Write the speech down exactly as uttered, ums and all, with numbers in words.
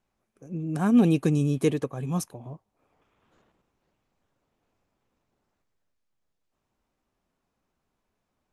何の肉に似てるとかありますか？